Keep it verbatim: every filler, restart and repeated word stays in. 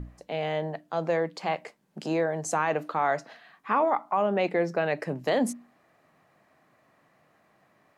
and other tech gear inside of cars, how are automakers going to convince